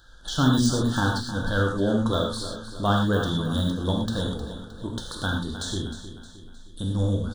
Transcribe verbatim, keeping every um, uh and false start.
A shiny silk hat and a pair of warm gloves, lying ready on the end of a long table, looked expanded too. Enormous.